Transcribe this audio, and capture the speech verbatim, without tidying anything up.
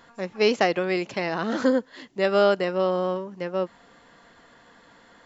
my face I don't really care lah never never never